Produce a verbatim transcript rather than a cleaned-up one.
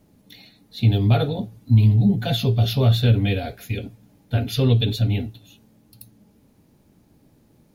Sin embargo, ningún caso pasó a ser mera acción, tan solo pensamientos.